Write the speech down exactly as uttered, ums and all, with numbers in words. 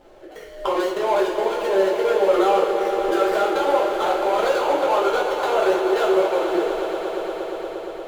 Comentemos el punto que le decía el gobernador. Lo alcanzamos a correr justo cuando ya estaba respirando, porque